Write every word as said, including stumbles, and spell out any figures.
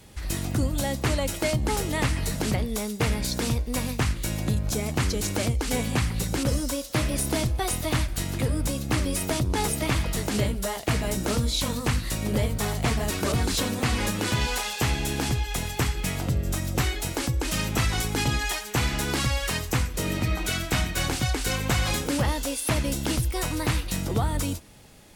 クラクラ来てごらん、ベランベラしてね、イチャイチャしてね、ムービーティービーステップバイステップ、ルービーティービーステップバイステップ、ネバーエバーモーション、ネバーエバーモーション。わびさび気づかないわび